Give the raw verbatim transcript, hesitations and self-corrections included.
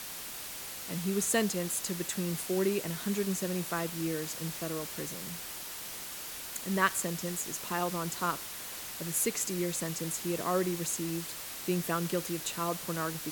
and he was sentenced to between forty and one hundred seventy-five years in federal prison. And that sentence is piled on top of a sixty-year sentence he had already received, being found guilty of child pornography